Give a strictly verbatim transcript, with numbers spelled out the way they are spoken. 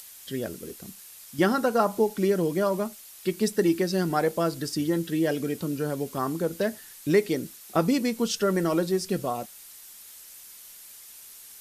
Tree algorithm. यहाँ तक आपको क्लियर हो गया होगा कि किस तरीके से हमारे पास डिसीजन ट्री एल्गोरिथम जो है वो काम करता है। लेकिन अभी भी कुछ टर्मिनोलॉजीज के बाद